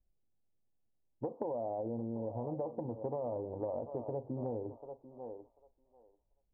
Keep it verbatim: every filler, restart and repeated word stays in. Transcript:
بص هو يعني هولندا اصلا مشهوره، يعني لو اكل كده فيه